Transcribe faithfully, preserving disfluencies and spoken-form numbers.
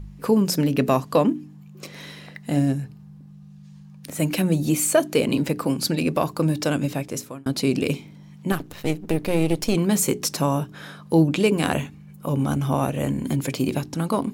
kon som ligger bakom. Eh, sen kan vi gissa att det är en infektion som ligger bakom utan att vi faktiskt får någon tydlig napp. Vi brukar ju rutinmässigt ta odlingar om man har en, en för tidig vattenavgång.